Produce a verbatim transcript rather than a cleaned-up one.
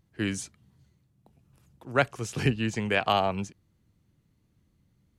who's recklessly using their arms